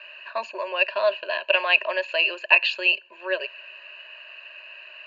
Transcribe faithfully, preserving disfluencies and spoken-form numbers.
hustle and work hard for that. But I'm like, honestly, it was actually really